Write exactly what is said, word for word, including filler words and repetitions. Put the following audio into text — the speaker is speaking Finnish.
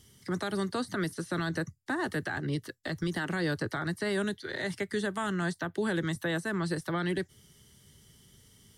Mä tartun tuosta, mistä sanoit, että päätetään niitä, että mitä rajoitetaan. Että se ei ole nyt ehkä kyse vaan noista puhelimista ja semmoisesta, vaan yli